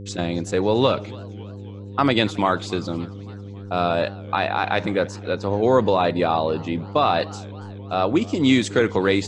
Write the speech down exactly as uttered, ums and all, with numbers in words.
saying and say, well, look, I'm against Marxism. Uh, I, I think that's that's a horrible ideology, but uh, we can use critical race